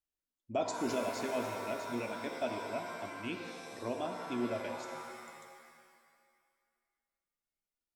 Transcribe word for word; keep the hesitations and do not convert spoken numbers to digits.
Va exposar les seves obres durant aquest període a Munic, Roma i Budapest.